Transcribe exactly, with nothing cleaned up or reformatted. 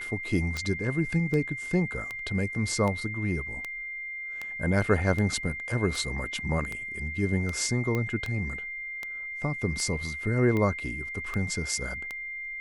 respectful kings did everything they could think of to make themselves agreeable, and after having spent ever so much money in giving a single entertainment, thought themselves very lucky if the princess said,